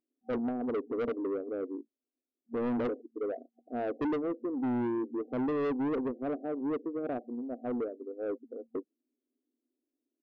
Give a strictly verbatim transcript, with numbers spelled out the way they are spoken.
فالمعاملة الصغيرة بالأولاد كل موسم بيخليه يجي بيخلي حاجة هي تظهر عشان هم يحاولوا يعملوها